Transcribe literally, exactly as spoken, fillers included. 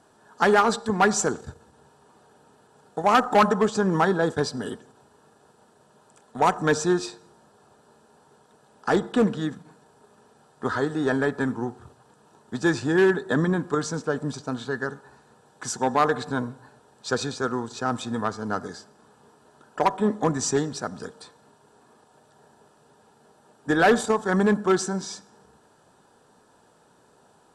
I asked myself, what contribution my life has made? What message I can give to highly enlightened group, which has heard eminent persons like Mister Chandrasekhar, Gopalakrishnan, Shashi Tharoor, Shyam Srinivasan and others, talking on the same subject. The lives of eminent persons